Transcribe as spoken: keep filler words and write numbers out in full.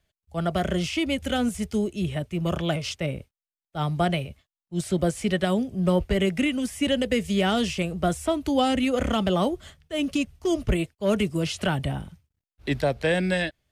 com o regime trânsito e a Timor-Leste. Também, o subcidadão no peregrino sira na viagem para Santuário Ramelau tem que cumprir código estrada. Itatene